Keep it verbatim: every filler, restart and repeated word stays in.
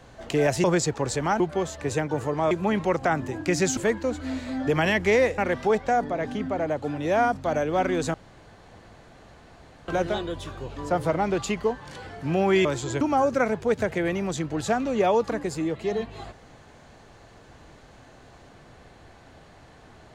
que así dos veces por semana, grupos que se han conformado, muy importante, que se sus efectos, de manera que una respuesta para aquí, para la comunidad, para el barrio de San Plata, Fernando Chico. San Fernando Chico, muy... Suma a otras respuestas que venimos impulsando y a otras que, si Dios quiere,